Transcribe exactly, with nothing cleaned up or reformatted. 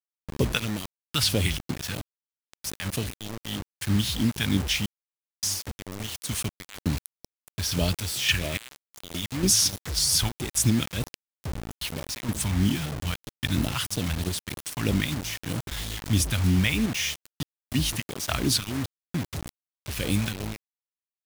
und dann einmal das Verhältnis. Ja. Das ist einfach irgendwie für mich intern entschieden, das nicht zu verbringen. Es war das Schreien Lebens, so geht es nicht mehr weiter. Ich weiß eben von mir, heute bin ich ein achtsamer, ein respektvoller Mensch. Ja. Mir ist der Mensch wichtiger als alles rundherum. Die Veränderung